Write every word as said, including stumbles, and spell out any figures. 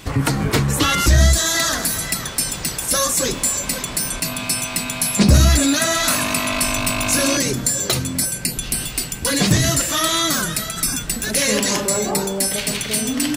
It's like sugar, so sweet, good enough to eat. When you feel the fun, I get it.